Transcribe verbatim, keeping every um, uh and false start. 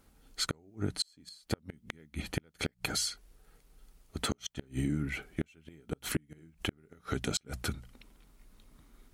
ska årets sista myggägg till att kläckas och törstiga djur gör sig redo att flyga ut över Östgötaslätten.